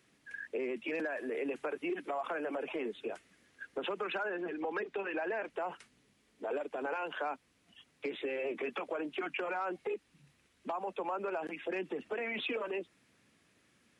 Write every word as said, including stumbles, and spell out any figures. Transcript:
eh, tiene la, el expertise de trabajar en la emergencia. Nosotros ya desde el momento de la alerta, la alerta naranja, que se decretó cuarenta y ocho horas antes, vamos tomando las diferentes previsiones